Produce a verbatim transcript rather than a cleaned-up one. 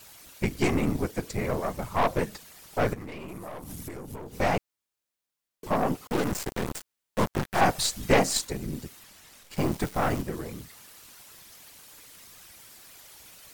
beginning with the tale of a hobbit by the name of Bilbo Baggins, upon coincidence, or perhaps destined, came to find the ring.